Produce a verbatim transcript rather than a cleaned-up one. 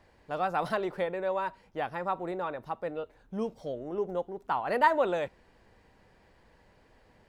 แล้วก็สามารถรีเควสได้ด้วยว่าอยากให้ผ้าปูที่นอนเนี่ยพับเป็นรูปหงส์รูปนกรูปเต่าอันนี้ได้หมดเลย